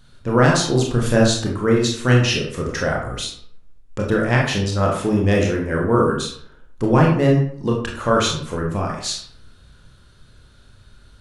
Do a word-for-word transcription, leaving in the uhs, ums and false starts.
The rascals professed the greatest friendship for the trappers, but their actions not fully measuring their words, the white men looked to Carson for advice.